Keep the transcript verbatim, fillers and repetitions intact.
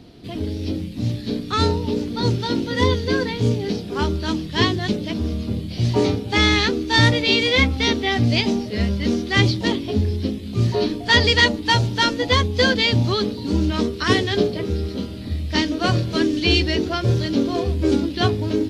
Wer ist gleich verhext? Wozu noch einen Text? Kein Wort von Liebe kommt drin vor, und doch und